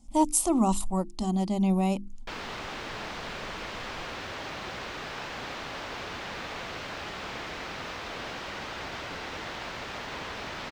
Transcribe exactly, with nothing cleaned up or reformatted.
That's the rough work done at any rate.